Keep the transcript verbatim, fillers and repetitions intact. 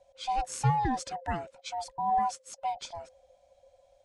She had so used her breath she was almost speechless.